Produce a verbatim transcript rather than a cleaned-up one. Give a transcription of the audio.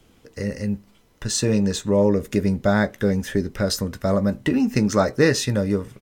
in, in pursuing this role of giving back, going through the personal development, doing things like this. You know, you're